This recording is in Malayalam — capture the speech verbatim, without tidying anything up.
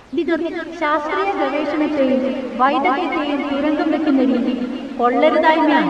ശാസ്ത്രീയ ഗവേഷണത്തെയും വൈദഗ്ധ്യത്തെയും തുരങ്കം വെക്കുന്ന രീതി കൊള്ളരുതായ്മയാണ്.